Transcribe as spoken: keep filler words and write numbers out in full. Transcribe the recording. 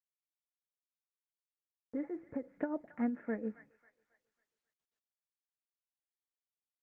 This is Pit Stop. I'm free.